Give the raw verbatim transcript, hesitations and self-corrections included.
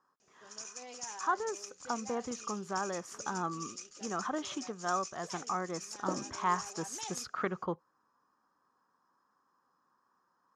How does um, Beatriz Gonzalez, um, you know, how does she develop as an artist um, past this this critical